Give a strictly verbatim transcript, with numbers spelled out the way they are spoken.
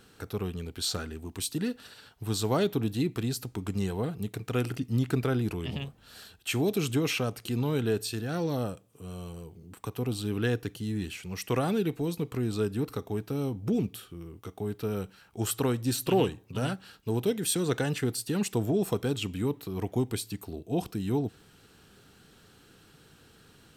которую они написали и выпустили, вызывает у людей приступы гнева неконтроли... неконтролируемого. Mm-hmm. Чего ты ждешь от кино или от сериала, э, в который заявляет такие вещи? Ну, что рано или поздно произойдет какой-то бунт, какой-то устрой-дестрой, mm-hmm. да? Но в итоге все заканчивается тем, что Вулф опять же бьет рукой по стеклу. Ох ты, ёлу.